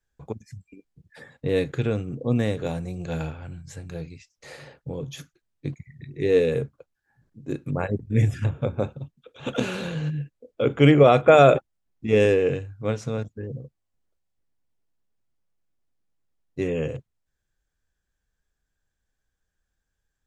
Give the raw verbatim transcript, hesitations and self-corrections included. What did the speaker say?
예, 그런 은혜가 아닌가 하는 생각이 뭐 주, 이렇게, 예, 네, 많이 듭니다. 어, 그리고 아까 예 말씀하세요. 예.